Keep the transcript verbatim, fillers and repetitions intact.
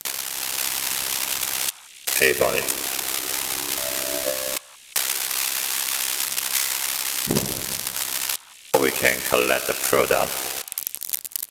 Hey buddy. We can collect the product.